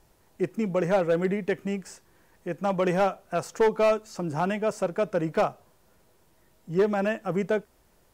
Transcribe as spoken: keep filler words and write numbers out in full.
इतनी बढ़िया remedy techniques, इतना बढ़िया एस्ट्रो का समझाने का सर का तरीका, ये मैंने अभी तक